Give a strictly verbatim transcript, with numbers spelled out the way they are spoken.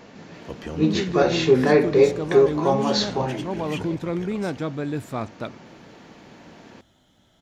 Which bus should I take to Commerce Point? No, ma la contrambina già bella e fatta.